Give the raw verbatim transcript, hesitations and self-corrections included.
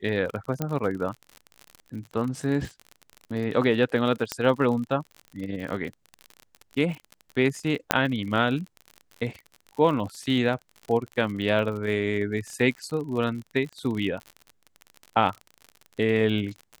Eh, respuesta correcta. Entonces, eh, ok, ya tengo la tercera pregunta. Eh, ok, ¿qué especie animal es conocida por cambiar de, de sexo durante su vida? A, el